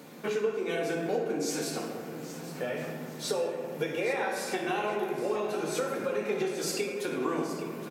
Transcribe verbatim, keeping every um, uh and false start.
What you're looking at is an open system. Okay? So the gas can not only boil to the surface, but it can just escape to the room.